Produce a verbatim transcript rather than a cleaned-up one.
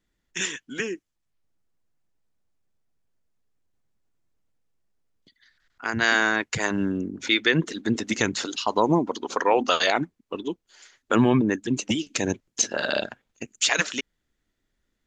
ليه؟ انا كان في بنت، البنت دي كانت في الحضانه برضو، في الروضه يعني برضو. فالمهم ان البنت دي كانت آه، مش عارف ليه